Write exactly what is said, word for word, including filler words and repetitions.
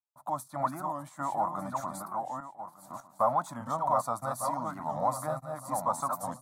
стимулирующую органы чувств. Помочь ребенку осознать силу его мозга и способствовать